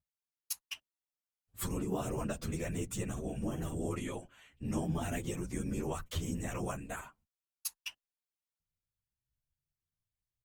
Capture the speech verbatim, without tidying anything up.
Bururi wa Rwanda turiganĩtie na huo mwena ũrĩo no maragia rũthiomi rwa Kenya Rwanda.